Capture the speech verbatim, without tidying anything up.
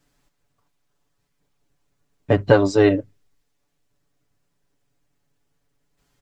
التغذية.